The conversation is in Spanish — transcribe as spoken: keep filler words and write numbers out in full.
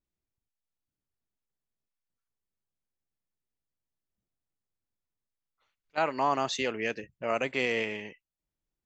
Claro, no, no, sí, olvídate. La verdad que